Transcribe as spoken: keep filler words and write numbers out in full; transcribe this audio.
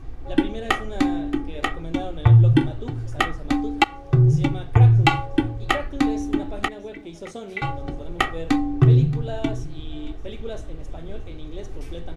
La primera es una que recomendaron en el blog de Matuk, saludos a Matuk, que se llama Crackle. Y Crackle es una página web que hizo Sony, donde podemos ver películas y películas en español, en inglés completamente.